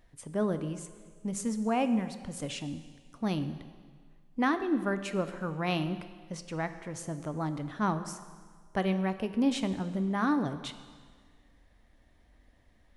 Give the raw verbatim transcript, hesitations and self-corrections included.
Missus Wagner's position claimed, not in virtue of her rank as directress of the London House, but in recognition of the knowledge